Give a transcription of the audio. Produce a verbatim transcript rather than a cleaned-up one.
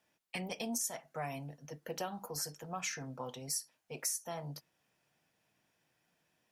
In the insect brain, the peduncles of the mushroom bodies extend.